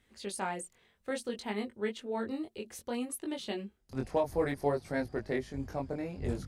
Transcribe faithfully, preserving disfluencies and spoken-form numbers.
exercise. First Lieutenant Rich Wharton explains the mission. The twelve forty-fourth Transportation Company is